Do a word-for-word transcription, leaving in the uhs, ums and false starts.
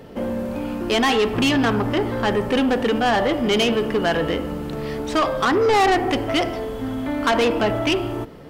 ஏன்னா எப்படியும் நமக்கு அது திரும்ப திரும்ப அது நினைவுக்கு வருது. ஸோ அந்நேரத்துக்கு அதை பற்றி